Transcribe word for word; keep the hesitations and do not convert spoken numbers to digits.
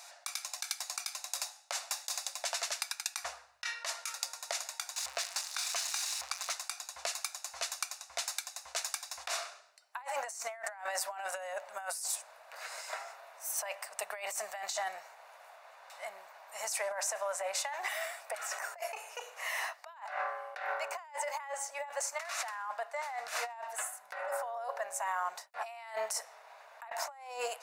I think the snare drum is one of the most, it's like the greatest invention in the history of our civilization, basically. But because it has, you have the snare sound, but then you have this beautiful open sound. And I play